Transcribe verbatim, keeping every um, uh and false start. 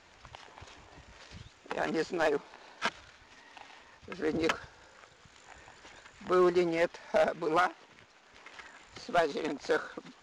Я не знаю, жених был или нет, а была в Свазельницах